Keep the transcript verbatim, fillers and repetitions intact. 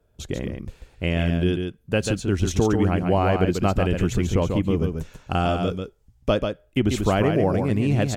game. And it, that's, that's a, there's, there's a story behind why, but it's not that interesting, so I'll keep moving. Um, but, but it was Friday morning, and he had